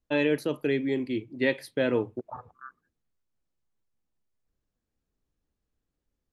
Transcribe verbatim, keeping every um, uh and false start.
Pirates of Caribbean की, Jack sparrow.